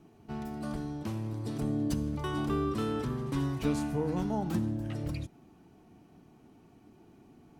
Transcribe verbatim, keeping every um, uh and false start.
Just for a moment.